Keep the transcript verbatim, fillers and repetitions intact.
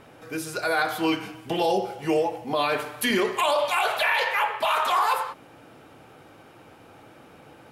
This is an absolutely blow your mind deal. Oh, okay, fuck off!